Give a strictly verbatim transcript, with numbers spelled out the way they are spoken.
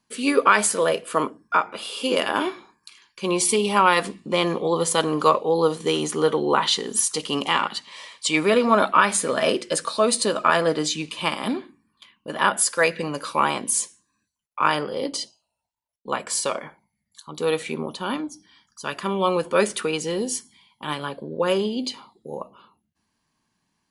If you isolate from up here, can you see how I've then all of a sudden got all of these little lashes sticking out? So you really want to isolate as close to the eyelid as you can without scraping the client's eyelid, like so. I'll do it a few more times. So I come along with both tweezers and I like wade or